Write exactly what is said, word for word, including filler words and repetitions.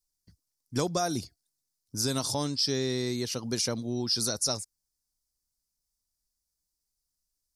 לא בא לי. זה נכון שיש הרבה שאמרו שזה עצר